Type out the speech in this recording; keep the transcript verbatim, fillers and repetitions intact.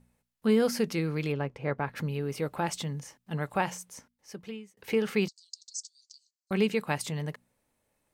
We also do really like to hear back from you with your questions and requests. So please feel free to or leave your question in the